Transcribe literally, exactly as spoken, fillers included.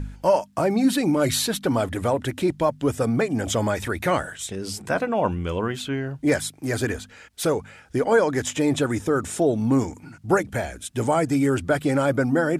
Oh, I'm using my system I've developed to keep up with the maintenance on my three cars. Is that an armillary sphere? Yes, yes it is. So, the oil gets changed every third full moon. Brake pads divide the years Becky and I have been married